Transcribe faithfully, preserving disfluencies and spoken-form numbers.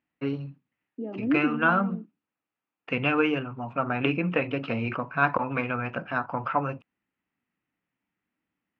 Thì Giờ thì mình kêu cũng nó đang thì nếu bây giờ là một là mày đi kiếm tiền cho chị, còn hai còn mày là mày tự học, còn không thì